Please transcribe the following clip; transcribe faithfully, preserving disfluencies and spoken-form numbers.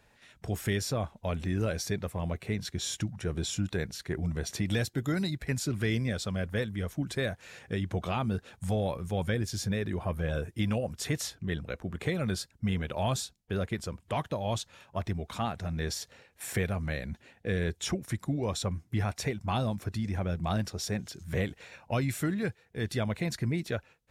professor og leder af Center for Amerikanske Studier ved Syddansk Universitet. Lad os begynde i Pennsylvania, som er et valg, vi har fulgt her i programmet, hvor, hvor valget til senatet jo har været enormt tæt mellem republikanernes Mehmet Oz, bedre kendt som doktor Oz, og demokraternes Fetterman. Øh, to figurer, som vi har talt meget om, fordi det har været et meget interessant valg. Og ifølge øh, de amerikanske medier,